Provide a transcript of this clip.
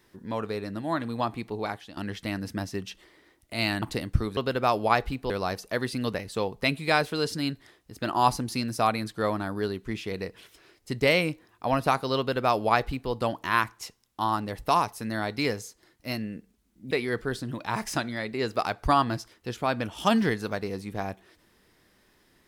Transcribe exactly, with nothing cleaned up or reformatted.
motivated in the morning. We want people who actually understand this message and to improve a little bit about why people live their lives every single day. So thank you guys for listening. It's been awesome seeing this audience grow, and I really appreciate it. Today, I want to talk a little bit about why people don't act on their thoughts and their ideas. And that you're a person who acts on your ideas, but I promise there's probably been hundreds of ideas you've had.